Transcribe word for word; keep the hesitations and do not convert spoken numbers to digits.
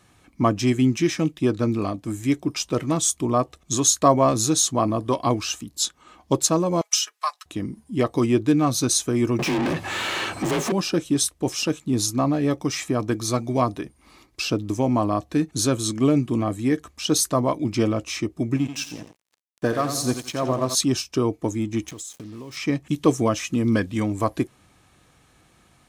Ma dziewięćdziesiąt jeden lat. W wieku czternastu lat została zesłana do Auschwitz. Ocalała przypadkiem, jako jedyna ze swej rodziny. We Włoszech jest powszechnie znana jako świadek zagłady. Przed dwoma laty, ze względu na wiek, przestała udzielać się publicznie. Teraz zechciała raz jeszcze opowiedzieć o swym losie i to właśnie mediom Watykanu.